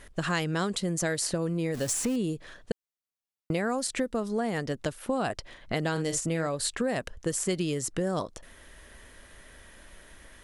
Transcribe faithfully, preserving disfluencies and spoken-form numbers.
The high mountains are so near the sea, the narrow strip of land at the foot, and on this narrow strip the city is built.